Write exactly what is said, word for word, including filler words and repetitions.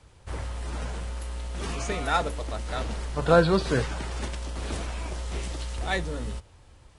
Tô sem nada pra atacar. Atrás de você. Ai, Dani.